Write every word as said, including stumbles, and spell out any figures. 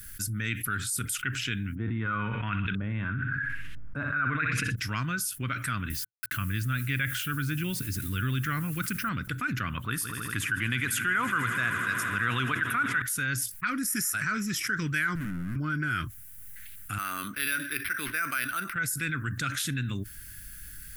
is made for subscription video on demand. And I would like to say dramas. What about comedies? Comedies not get extra residuals? Is it literally drama? What's a drama? Define drama, please. Because you're going to get screwed over with that. That's literally what your contract says. How does this, how does this trickle down? I want to know. Um, it, it trickled down by an unprecedented reduction in the